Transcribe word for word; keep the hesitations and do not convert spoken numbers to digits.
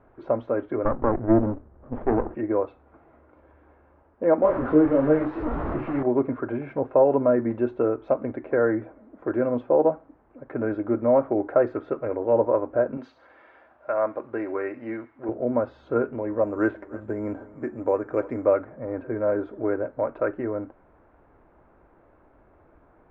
at some stage do an update reading and pull up for you guys. Now, my conclusion on these, if you were looking for a traditional folder, maybe just a, something to carry for a gentleman's folder, a canoe is a good knife, or case of certainly a lot of other patterns. Um, but beware, you will almost certainly run the risk of being bitten by the collecting bug, and who knows where that might take you. And